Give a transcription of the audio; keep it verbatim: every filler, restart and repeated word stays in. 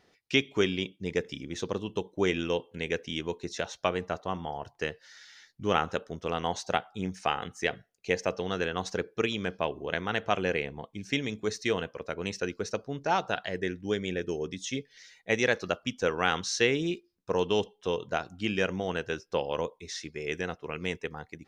che quelli negativi, soprattutto quello negativo che ci ha spaventato a morte durante appunto la nostra infanzia, che è stata una delle nostre prime paure, ma ne parleremo. Il film in questione, protagonista di questa puntata, è del duemiladodici, è diretto da Peter Ramsey, prodotto da Guillermone del Toro, e si vede naturalmente, ma anche di